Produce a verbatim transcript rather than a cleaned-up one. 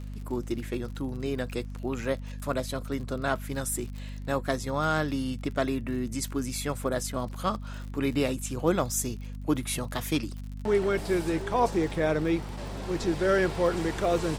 Côté il fait une tournée dans quelques projets Fondation Clinton a financé. Dans l'occasion, il était parlé de dispositions Fondation prend pour aider Haïti relancer production café. We went to the Coffee Academy, which is very important because in